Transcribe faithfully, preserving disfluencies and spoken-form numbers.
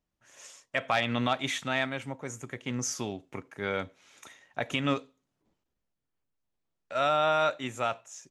Epá, e no no- isto não é a mesma coisa do que aqui no Sul, porque aqui no. Ah, exato.